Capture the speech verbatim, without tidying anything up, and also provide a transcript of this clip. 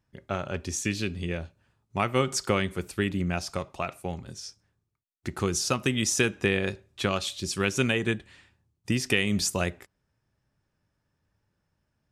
uh, a decision here. My vote's going for three D mascot platformers because something you said there, Josh, just resonated. These games, like,